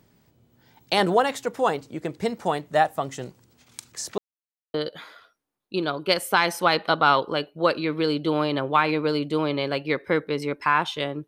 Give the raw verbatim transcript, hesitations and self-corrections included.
And one extra point, you can pinpoint that function. You know, get sideswiped about like what you're really doing and why you're really doing it, like your purpose, your passion.